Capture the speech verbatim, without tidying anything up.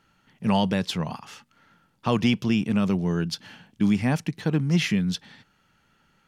and all bets are off? How deeply, in other words, do we have to cut emissions